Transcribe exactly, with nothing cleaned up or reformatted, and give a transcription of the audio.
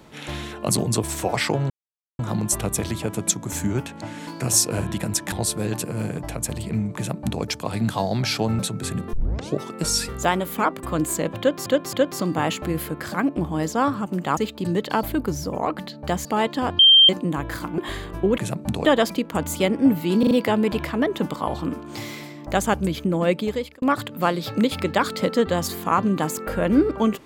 Also unsere Forschung haben uns tatsächlich ja dazu geführt, dass äh, die ganze Chaoswelt äh, tatsächlich im gesamten deutschsprachigen Raum schon so ein bisschen hoch ist. Seine Farbkonzepte, stützte zum Beispiel für Krankenhäuser, haben da sich die Mitarbeiter für gesorgt, dass weiter seltener krank oder dass die Patienten weniger Medikamente brauchen. Das hat mich neugierig gemacht, weil ich nicht gedacht hätte, dass Farben das können und